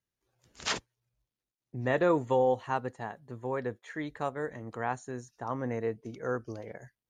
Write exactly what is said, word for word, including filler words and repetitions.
Meadow vole habitat devoid of tree cover and grasses dominated the herb layer.